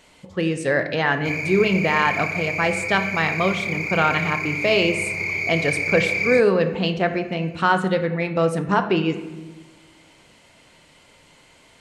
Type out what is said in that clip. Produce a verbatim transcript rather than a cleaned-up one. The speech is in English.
pleaser. And in doing that, okay, if I stuff my emotion and put on a happy face and just push through and paint everything positive and rainbows and puppies,